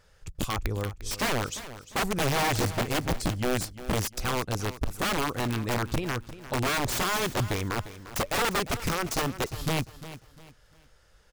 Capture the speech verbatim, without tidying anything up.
popular stars. Over the years, he's been able to use his talent as a performer and an entertainer alongside a gamer to elevate the content that he